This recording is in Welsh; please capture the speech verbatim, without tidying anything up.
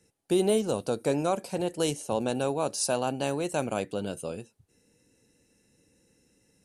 Bu'n aelod o Gyngor Cenedlaethol Menywod Seland Newydd am rai blynyddoedd.